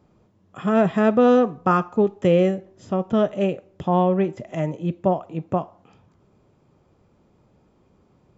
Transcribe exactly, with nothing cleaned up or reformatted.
Herbal Bak Ku Teh Salted Egg Pork Ribs and Epok Epok